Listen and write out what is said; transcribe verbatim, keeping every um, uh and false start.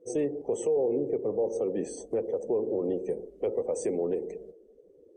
Si Kosova unike përballë Serbisë me platformë unike, me përfaqësim unik.